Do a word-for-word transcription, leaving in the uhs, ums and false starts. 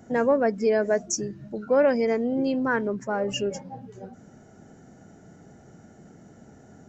na bo bagira bati ubworoherane ni impano mvajuru